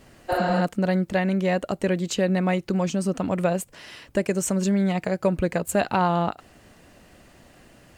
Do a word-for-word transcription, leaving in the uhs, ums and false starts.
na ten ranní trénink jet a ty rodiče nemají tu možnost ho tam odvést, tak je to samozřejmě nějaká komplikace a